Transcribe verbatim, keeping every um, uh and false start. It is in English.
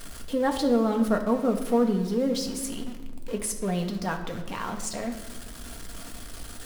He left it alone for over forty years, you see, explained Doctor McAllister.